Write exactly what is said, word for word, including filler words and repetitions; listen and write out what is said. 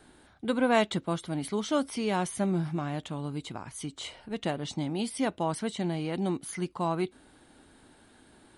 Dobroveče, poštovani slušalci, ja sam Maja Čolović-Vasić. Večerašnja emisija posvećena je jednom slikovitom